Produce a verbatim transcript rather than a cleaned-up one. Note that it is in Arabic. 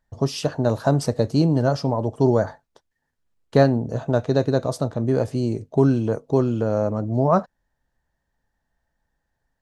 نخش احنا الخمسه كتيم نناقشه مع دكتور واحد. كان احنا كده كده اصلا كان بيبقى فيه كل كل مجموعه